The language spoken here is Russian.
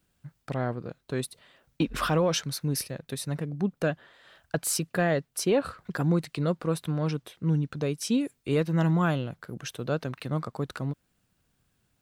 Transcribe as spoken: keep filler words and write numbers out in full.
Правда. То есть и в хорошем смысле. То есть она как будто отсекает тех, кому это кино просто может, ну, не подойти, и это нормально, как бы, что, да, там кино какое-то кому